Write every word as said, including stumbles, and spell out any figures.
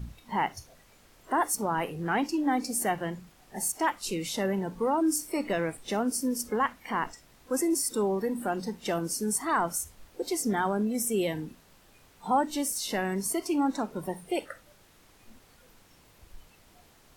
pet. That's why in nineteen ninety-seven, a statue showing a bronze figure of Johnson's black cat was installed in front of Johnson's house, which is now a museum. Hodge is shown sitting on top of a thick